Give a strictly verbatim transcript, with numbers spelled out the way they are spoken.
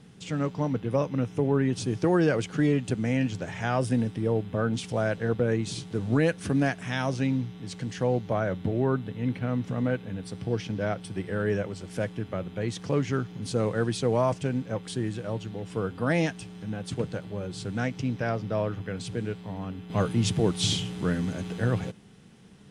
Eastern Oklahoma Development Authority. It's the authority that was created to manage the housing at the old Burns Flat Air Base. The rent from that housing is controlled by a board, the income from it, and it's apportioned out to the area that was affected by the base closure. And so every so often, Elk City is eligible for a grant, and that's what that was. So nineteen thousand dollars, we're going to spend it on our esports room at the Arrowhead.